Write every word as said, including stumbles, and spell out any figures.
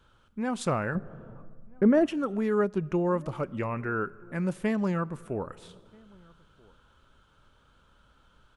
Now, sire, imagine that we are at the door of the hut yonder, and the family are before us.